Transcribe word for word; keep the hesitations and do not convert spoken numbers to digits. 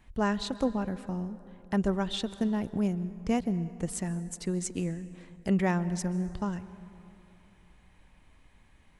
Splash of the waterfall and the rush of the night wind deadened the sounds to his ear and drowned his own reply.